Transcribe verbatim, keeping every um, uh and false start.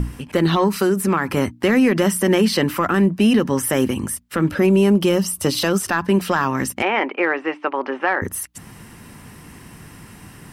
than Whole Foods Market. They're your destination for unbeatable savings, from premium gifts to show-stopping flowers and irresistible desserts.